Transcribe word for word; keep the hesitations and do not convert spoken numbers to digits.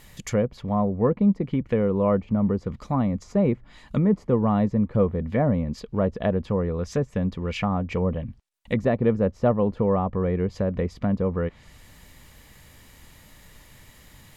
Trips while working to keep their large numbers of clients safe amidst the rise in COVID variants, writes editorial assistant Rashad Jordan. Executives at several tour operators said they spent over